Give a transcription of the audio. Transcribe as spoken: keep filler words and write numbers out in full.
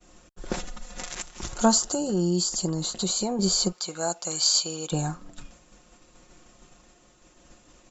простые истины сто семьдесят девятая серия